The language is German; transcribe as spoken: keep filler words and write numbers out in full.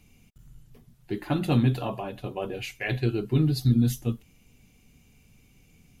Bekannter Mitarbeiter war der spätere Bundesminister